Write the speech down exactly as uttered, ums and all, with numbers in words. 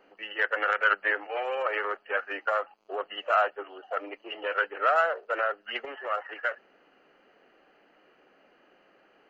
biyya kanarra darbee immoo yerootti Afriikaaf wabii ta'aa jiru sabni keenya irra jira. Kanaaf diigumsa Afrikaa